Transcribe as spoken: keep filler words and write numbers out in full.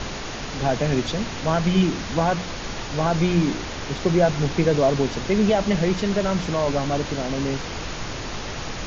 घाट है हरिश्चंद्र, वहाँ भी वहाँ वहाँ भी उसको भी आप मुक्ति का द्वार बोल सकते हैं, क्योंकि आपने हरिश्चंद्र का नाम सुना होगा हमारे पुराणों में।